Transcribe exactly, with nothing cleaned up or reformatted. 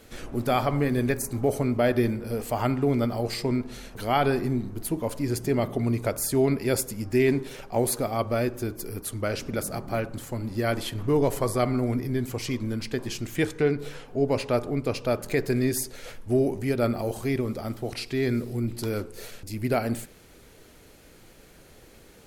Und da haben wir in den letzten Wochen bei den äh, Verhandlungen dann auch schon gerade in Bezug auf dieses Thema Kommunikation erste Ideen ausgearbeitet, äh, zum Beispiel das Abhalten von jährlichen Bürgerversammlungen in den verschiedenen städtischen Vierteln, Oberstadt, Unterstadt, Kettenis, wo wir dann auch Rede und Antwort stehen und äh, die Wiedereinführung